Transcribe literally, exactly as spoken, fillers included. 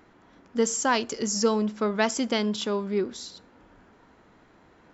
The site is zoned for residential use.